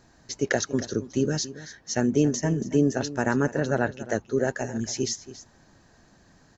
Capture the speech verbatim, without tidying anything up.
característiques constructives s'endinsen dins els paràmetres de l'arquitectura academicista.